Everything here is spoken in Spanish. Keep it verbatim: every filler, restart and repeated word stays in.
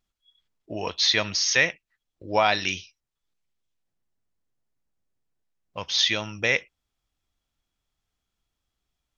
U opción C, Wall-E. Opción B,